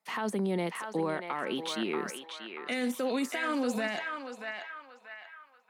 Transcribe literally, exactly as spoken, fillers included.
housing units, housing or, units R H Us. or R H Us. And so what we found was that, was that